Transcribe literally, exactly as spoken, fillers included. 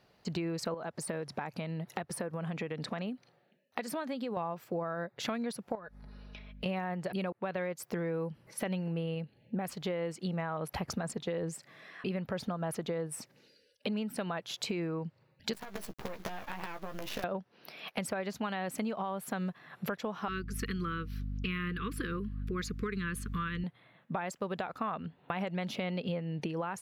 to do solo episodes back in episode one hundred twenty. I just want to thank you all for showing your support. And, you know, whether it's through sending me messages, emails, text messages, even personal messages, it means so much to just have the support that I have on the show. And so I just want to send you all some virtual hugs and love, and also for supporting us on bias boba dot com. I had mentioned in the last